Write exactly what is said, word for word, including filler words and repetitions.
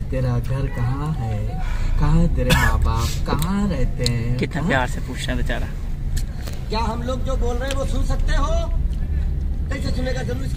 तेरा घर कहाँ है, कहाँ तेरे माँ बाप कहाँ रहते हैं? कितना प्यार से पूछ रहे हैं बेचारा। क्या हम लोग जो बोल रहे हैं वो सुन सकते हो? कैसे सुनेगा? जरूर